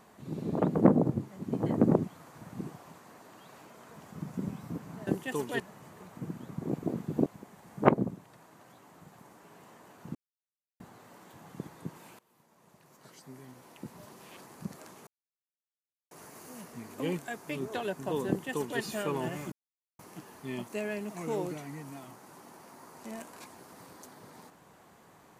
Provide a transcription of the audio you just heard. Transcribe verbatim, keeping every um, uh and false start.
Just wait. Oh, a big dollop of them just went down there. Yeah. Of their own accord. Yeah.